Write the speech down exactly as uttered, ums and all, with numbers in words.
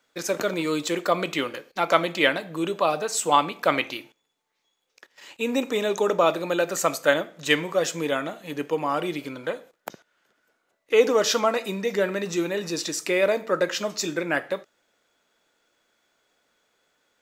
സർക്കാർ നിയോഗിച്ച ഒരു കമ്മിറ്റിയുണ്ട്. ആ കമ്മിറ്റിയാണ് ഗുരുപാദ സ്വാമി കമ്മിറ്റി. ഇന്ത്യൻ പീനൽ കോഡ് ബാധകമല്ലാത്ത സംസ്ഥാനം ജമ്മു കാശ്മീരാണ്. ഇതിപ്പോൾ മാറിയിരിക്കുന്നുണ്ട്. ഏതു വർഷമാണ് India government juvenile justice care and protection of children act